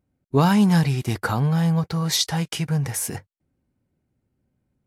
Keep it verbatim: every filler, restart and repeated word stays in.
ワイナリーで考え事をしたい気分です。